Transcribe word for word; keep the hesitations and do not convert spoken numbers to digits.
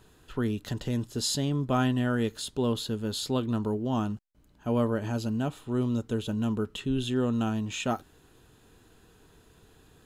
three contains the same binary explosive as slug number one, however it has enough room that there's a number two zero nine shot.